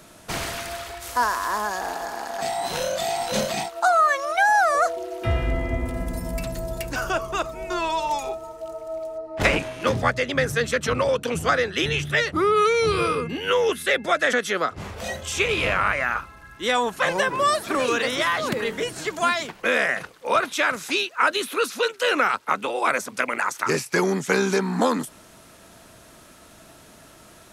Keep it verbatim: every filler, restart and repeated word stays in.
¡Oh, no! Nu! Hei, nu poate nimeni să încerce o nouă tunsoare în liniște? Nu se poate așa ceva! Ce e aia? E un fel de monstru uriaș, priviți și voi! E, orice ar fi, a distrus fântâna a doua oară săptămâna asta. Este un fel de monstru.